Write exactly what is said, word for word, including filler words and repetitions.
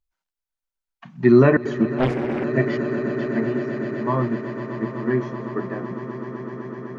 The letters requested protection from the Chinese and demanded reparations for damage.